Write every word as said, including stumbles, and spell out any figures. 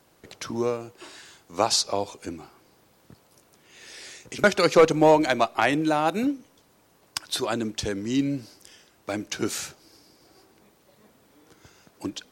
Lektur, was auch immer. Ich möchte euch heute Morgen einmal einladen zu einem Termin beim TÜV. Und